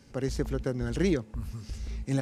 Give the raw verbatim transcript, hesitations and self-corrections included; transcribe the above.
parece flotando en el río. Uh-huh. En la